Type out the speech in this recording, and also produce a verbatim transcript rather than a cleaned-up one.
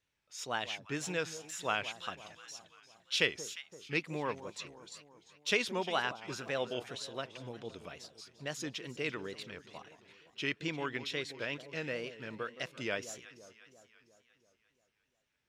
slash business slash podcast. Chase, make more of what's yours. Chase mobile app is available for select mobile devices. Message and data rates may apply. J P Morgan Chase Bank, N A, member F D I C.